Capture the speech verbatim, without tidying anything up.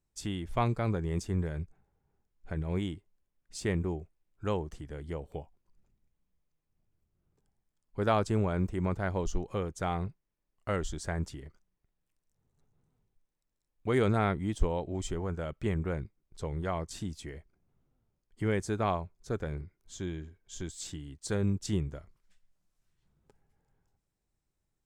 即方刚的年轻人，很容易陷入肉体的诱惑。回到经文提摩太后书二章二十三节，唯有那愚拙无学问的辩论，总要弃绝，因为知道这等事是起争竞的。